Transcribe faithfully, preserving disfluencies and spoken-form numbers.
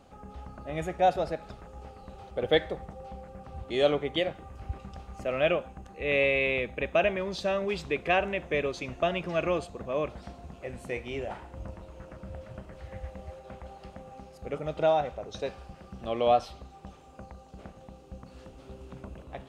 En ese caso acepto. Perfecto. Pida lo que quiera. Salonero, eh, prepáreme un sándwich de carne pero sin pan y con arroz, por favor. Enseguida. Espero que no trabaje para usted. No lo hace.